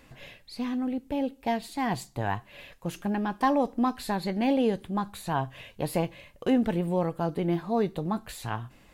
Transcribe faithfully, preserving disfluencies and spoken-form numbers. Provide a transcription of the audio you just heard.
Sehän oli pelkkää säästöä, koska nämä talot maksaa, se neliöt maksaa ja se ympärivuorokautinen hoito maksaa.